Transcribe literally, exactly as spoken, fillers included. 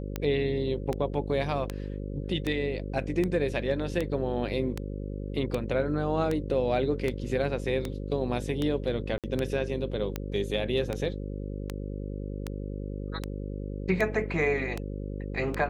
eh, poco a poco he dejado. ¿Y te, a ti te interesaría, no sé, como en encontrar un nuevo hábito o algo que quisieras hacer como más seguido, pero que ahorita no estés haciendo, pero desearías hacer? Fíjate que en, ca-